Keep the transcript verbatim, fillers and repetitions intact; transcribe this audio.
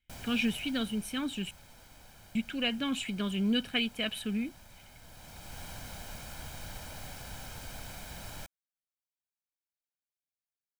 Quand je suis dans une séance, je suis du tout là-dedans, je suis dans une neutralité absolue.